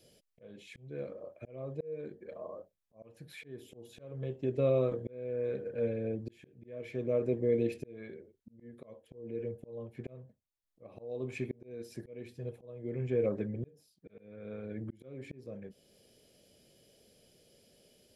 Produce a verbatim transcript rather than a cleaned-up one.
E, şimdi herhalde ya, artık şey sosyal medyada ve e, dış- diğer şeylerde böyle işte büyük aktörlerin falan filan e, havalı bir şekilde sigara içtiğini falan görünce herhalde millet e, güzel bir şey zannediyor.